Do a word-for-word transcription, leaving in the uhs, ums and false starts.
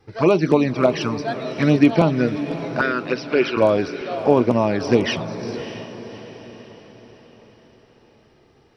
Political interactions in independent and specialized organizations.